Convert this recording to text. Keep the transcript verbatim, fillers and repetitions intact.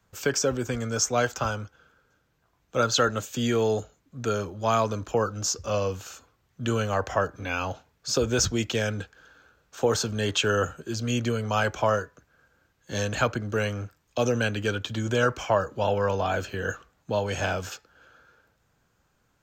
fix everything in this lifetime, but I'm starting to feel the wild importance of doing our part now. So this weekend, Force of Nature is me doing my part and helping bring other men together to do their part while we're alive here, while we have